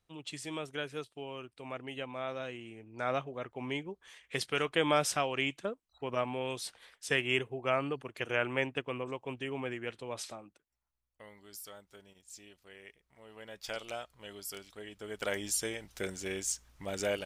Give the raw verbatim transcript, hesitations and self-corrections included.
Muchísimas gracias por tomar mi llamada y nada, jugar conmigo. Espero que más ahorita podamos seguir jugando porque realmente cuando hablo contigo me divierto bastante. Un gusto, Anthony. Sí, fue muy buena charla. Me gustó el jueguito que trajiste. Entonces, más adelante.